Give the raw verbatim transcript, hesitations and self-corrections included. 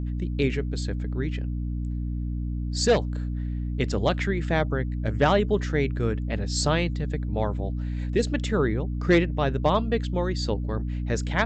the Asia-Pacific region. Silk. It's a luxury fabric, a valuable trade good, and a scientific marvel. This material, created by the Bombyx mori silkworm, has cap